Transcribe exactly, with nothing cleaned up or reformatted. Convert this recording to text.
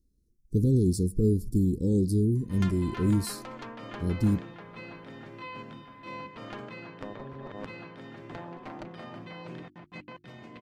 The valleys of both the Alzou and the Oise are deep.